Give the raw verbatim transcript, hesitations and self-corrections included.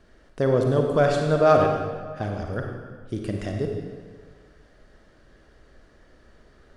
There was no question about it, however, he contended.